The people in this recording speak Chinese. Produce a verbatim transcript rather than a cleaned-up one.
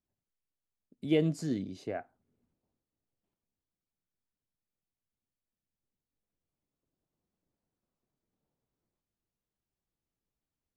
腌制一下。